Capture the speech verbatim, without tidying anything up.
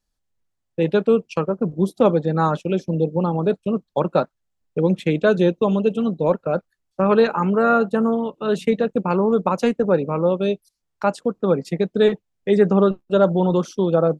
তো এটা তো সরকারকে বুঝতে হবে যে না, আসলে সুন্দরবন আমাদের জন্য দরকার, এবং সেইটা যেহেতু আমাদের জন্য দরকার, তাহলে আমরা যেন আহ, সেইটাকে ভালোভাবে বাঁচাইতে পারি, ভালোভাবে কাজ করতে পারি। সেক্ষেত্রে এই যে ধরো যারা বনদস্যু, যারা